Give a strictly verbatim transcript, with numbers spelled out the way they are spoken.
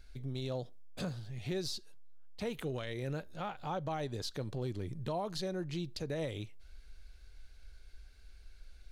big meal. His takeaway, and I, I buy this completely. Dog's Energy today